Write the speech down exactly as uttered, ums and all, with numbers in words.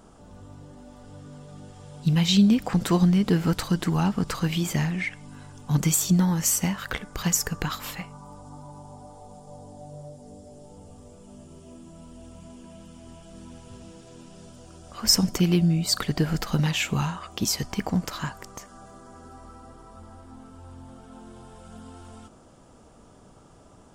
Imaginez contourner de votre doigt votre visage en dessinant un cercle presque parfait. Ressentez les muscles de votre mâchoire qui se décontractent.